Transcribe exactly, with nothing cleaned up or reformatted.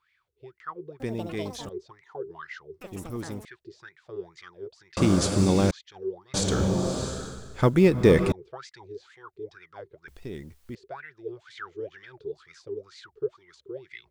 He had probably been engaged on some court martial, imposing fifty cent fines on absentees from the last general master. Howbeit Dick, in thrusting his fork into the back of the pig, bespattered the officer's regimentals with some of the superfluous gravy.